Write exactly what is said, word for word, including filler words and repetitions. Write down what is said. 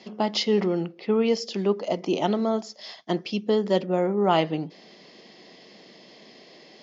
by children curious to look at the animals and people that were arriving.